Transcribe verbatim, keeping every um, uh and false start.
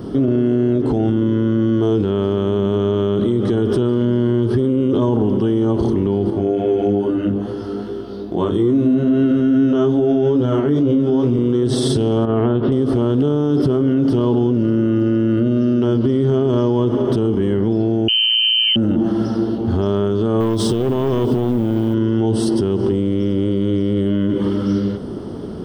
منكم ملائكة في الأرض يخلفون وإنه لعلم للساعة فلا تمترن بها واتبعون هذا صراط مستقيم